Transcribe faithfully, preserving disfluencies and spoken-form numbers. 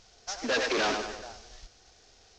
That's enough.